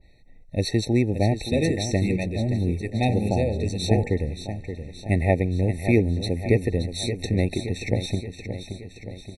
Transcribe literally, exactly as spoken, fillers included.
As his leave of absence extended only to Thursdays and Saturdays, and having no feelings of diffidence to make it distressing.